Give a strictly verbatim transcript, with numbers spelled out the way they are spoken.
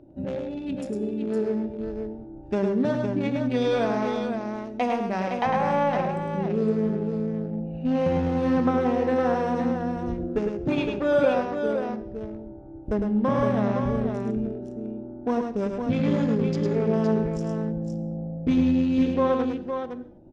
The look in your eyes, and I ask you, am I not? The deeper I go, the more I see what the future is. Be for them.